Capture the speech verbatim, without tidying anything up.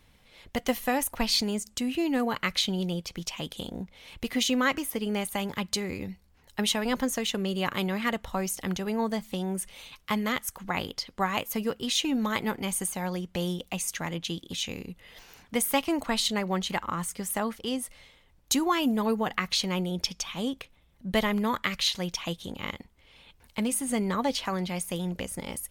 But the first question is, do you know what action you need to be taking? Because you might be sitting there saying, I do. I'm showing up on social media. I know how to post. I'm doing all the things. And that's great, right? So your issue might not necessarily be a strategy issue. The second question I want you to ask yourself is, do I know what action I need to take, but I'm not actually taking it? And this is another challenge I see in business.